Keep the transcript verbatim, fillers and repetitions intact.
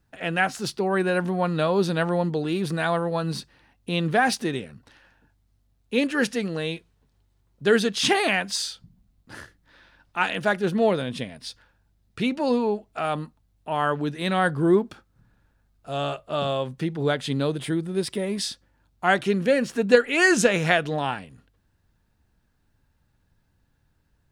And that's the story that everyone knows and everyone believes, and now everyone's invested in. Interestingly, there's a chance, I, in fact, there's more than a chance. People who um, are within our group uh, of people who actually know the truth of this case are convinced that there is a headline.